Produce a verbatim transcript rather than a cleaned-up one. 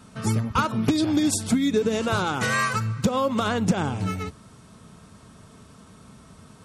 I've been mistreated and I don't mind dying.